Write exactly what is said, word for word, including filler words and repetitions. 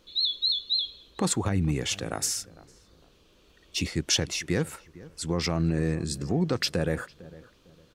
Posłuchajmy jeszcze raz. Cichy przedśpiew złożony z dwóch do czterech